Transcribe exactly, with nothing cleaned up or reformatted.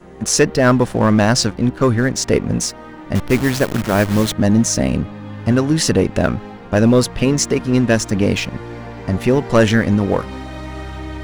and sit down before a mass of incoherent statements and figures that would drive most men insane, and elucidate them by the most painstaking investigation, and feel pleasure in the work.